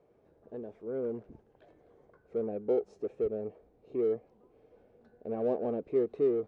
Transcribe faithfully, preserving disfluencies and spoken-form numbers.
enough room for my bolts to fit in here. And I want one up here too.